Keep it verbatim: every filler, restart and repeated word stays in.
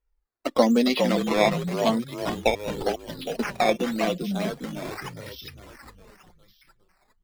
A combination of rock, punk, and pop, this album made the night.